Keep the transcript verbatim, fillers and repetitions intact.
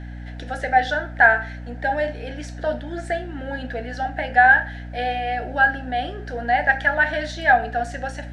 que você vai jantar. Então eles produzem muito, eles vão pegar é, o alimento, né, daquela região. Então se você